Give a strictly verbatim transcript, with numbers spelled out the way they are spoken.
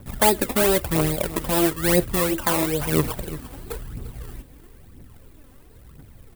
despite the territory at the time of European colonization.